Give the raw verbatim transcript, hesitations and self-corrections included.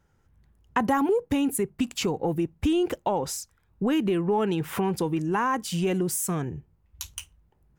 Adamu paints a picture of a pink horse wey dey run in front of a large yellow sun.